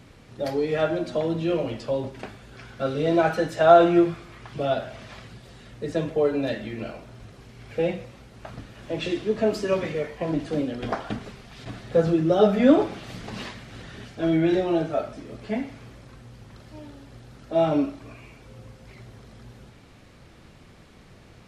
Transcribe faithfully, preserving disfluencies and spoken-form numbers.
that we haven't told you, and we told Aaliyah not to tell you, but it's important that you know, okay? Actually, you come sit over here in between everyone, because we love you, and we really want to talk to you, okay? Um,